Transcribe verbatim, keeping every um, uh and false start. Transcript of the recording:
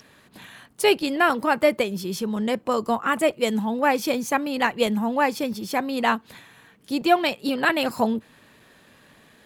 最近咱有看在电视新闻咧报讲，啊，这远红外线啥物啦？远红外线是啥物啦？其中呢，因为咱的红